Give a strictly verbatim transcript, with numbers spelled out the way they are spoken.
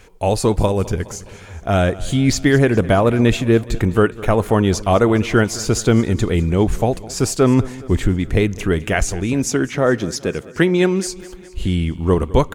Also politics. Uh, he spearheaded a ballot initiative to convert California's auto insurance system into a no-fault system, which would be paid through a gasoline surcharge instead of premiums. He wrote a book